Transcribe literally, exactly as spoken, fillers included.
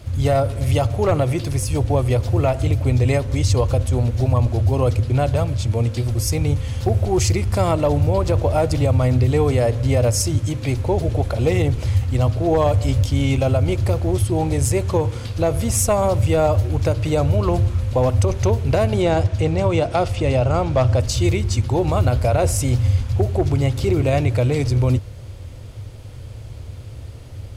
ya vyakula na vitu visivyokuwa vyakula ili kuendelea kuishi wakati wa mgumu wa mgogoro wa kibinadamu jimboni Kivu Kusini, huku shirika la Umoja kwa ajili ya maendeleo ya D R C I P E C O huko Kalehe inakuwa ikilalamika kuhusu ongezeko la visa vya utapiamlo kwa watoto ndani ya eneo ya afya ya Ramba, Kachiri, Chigoma na Karasi huko Bunyakiri wilayani Kalehe jimboni